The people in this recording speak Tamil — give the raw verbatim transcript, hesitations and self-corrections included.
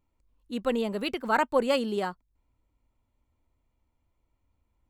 இப்ப நீ எங்க வீட்டுக்கு வரப்போறியா இல்லையா?